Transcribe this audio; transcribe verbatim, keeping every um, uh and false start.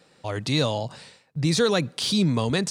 deal. These are like key moments